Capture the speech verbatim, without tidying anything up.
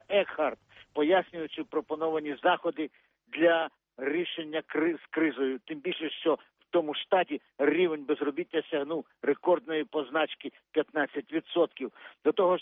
Екхарт, пояснюючи пропоновані заходи для рішення криз з кризою. Тим більше, що в тому штаті рівень безробіття сягнув рекордної позначки п'ятнадцять відсотків. До того ж,